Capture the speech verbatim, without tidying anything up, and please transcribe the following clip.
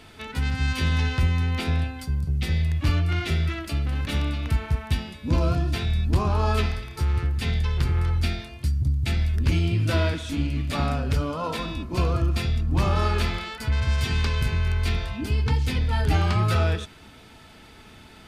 Wool, wool, leave the sheep alone. Wool, wool, leave the sheep alone.